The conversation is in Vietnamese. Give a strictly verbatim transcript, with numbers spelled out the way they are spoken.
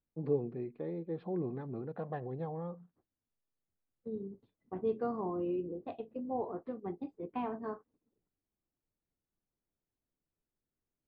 Thông thường thì cái cái số lượng nam nữ nó cân bằng với nhau đó. Ừ. Vậy thì cơ hội để cho em cái mô ở trường mình chắc sẽ cao hơn.